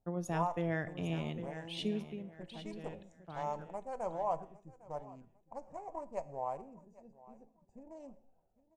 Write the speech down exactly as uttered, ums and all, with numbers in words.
was out there and she was being protected by um, her. I don't know why. I think it's just bloody. I can't work out why it is. It's just, is it too many